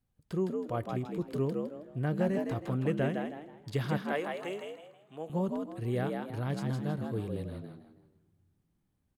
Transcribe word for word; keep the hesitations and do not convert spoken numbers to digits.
ᱫᱨᱩᱯ ᱯᱟᱴᱞᱤᱯᱩᱛᱨᱚ ᱱᱟᱜᱟᱨᱮ ᱛᱷᱟᱯᱚᱱ ᱞᱮᱫᱟᱭ, ᱡᱟᱦᱟᱸ ᱛᱟᱭᱚᱢ ᱛᱮ ᱢᱚᱜᱚᱫᱷ ᱨᱮᱭᱟᱜ ᱨᱟᱡᱽᱱᱟᱜᱟᱨ ᱦᱩᱭ ᱞᱮᱱᱟ ᱾